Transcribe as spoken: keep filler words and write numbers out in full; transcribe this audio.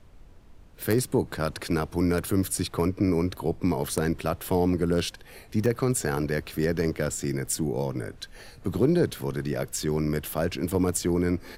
Facebook hat knapp hundertfünfzig Konten und Gruppen auf seinen Plattformen gelöscht, die der Konzern der Querdenker-Szene zuordnet. Begründet wurde die Aktion mit Falschinformationen